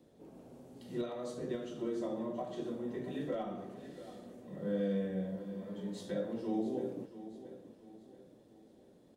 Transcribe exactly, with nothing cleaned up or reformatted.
E lá nós perdemos de dois a um, uma partida muito equilibrada. É, a gente espera um jogo